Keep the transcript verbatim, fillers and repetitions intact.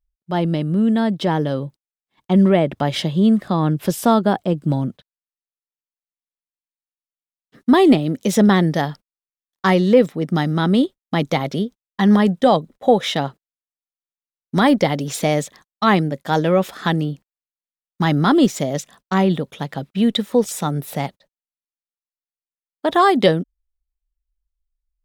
by Maimoona Jallow and read by Shaheen Khan for Saga Egmont. My name is Amanda. I live with my mummy, my daddy, and my dog Portia. My daddy says I'm the colour of honey. My mummy says I look like a beautiful sunset. But I don't.